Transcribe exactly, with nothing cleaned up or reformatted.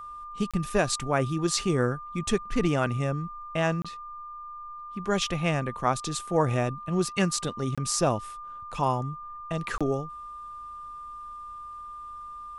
He confessed why he was here, you took pity on him, and—" He brushed a hand across his forehead and was instantly himself, calm and cool.